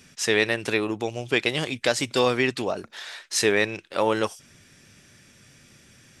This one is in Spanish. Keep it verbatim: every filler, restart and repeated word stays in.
Se ven entre grupos muy pequeños y casi todo es virtual. Se ven o en los